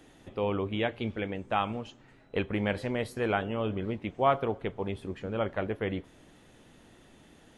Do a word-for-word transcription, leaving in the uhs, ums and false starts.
Metodología que implementamos el primer semestre del año dos mil veinticuatro, que por instrucción del alcalde Federico